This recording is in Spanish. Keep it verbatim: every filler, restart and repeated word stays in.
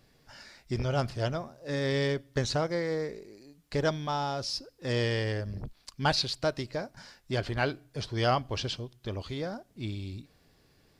Ignorancia, ¿no? Eh, pensaba que, que eran más, eh, más estática y al final estudiaban, pues eso, teología y,